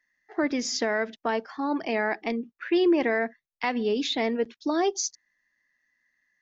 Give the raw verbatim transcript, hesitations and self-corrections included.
The airport is served by Calm Air and Perimeter Aviation with flights to